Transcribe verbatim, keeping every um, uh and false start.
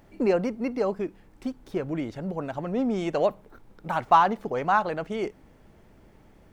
เดียวนิดนิดเดียวคือที่เขี่ยบุหรี่ชั้นบนนะครับมันไม่มีแต่ว่าดาดฟ้านี่สวยมากเลยนะพี่